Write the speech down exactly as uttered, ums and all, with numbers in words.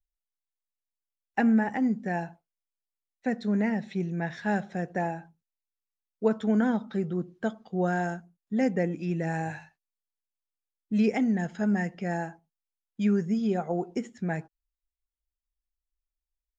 أما أنت فتنافي المخافة وتناقض التقوى لدى الإله، لأن فمك يذيع إثمك.